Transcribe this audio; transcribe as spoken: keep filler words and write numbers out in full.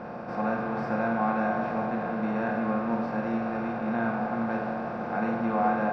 الصلاة والسلام على أشرف الأنبياء والمرسلين نبينا محمد عليه وعلى